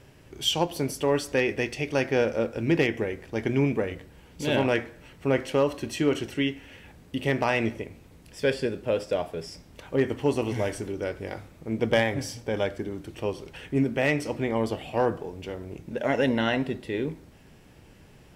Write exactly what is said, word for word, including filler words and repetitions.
shops and stores, they, they take like a, a, a midday break, like a noon break. So yeah. from like from like twelve to two or to three, you can't buy anything. Especially the post office. Oh yeah, the post office likes to do that, yeah. And the banks, they like to do to close it. I mean, the banks' opening hours are horrible in Germany. Aren't they nine to two?